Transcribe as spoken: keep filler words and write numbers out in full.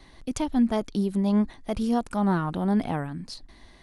It happened that evening that he had gone out on an errand.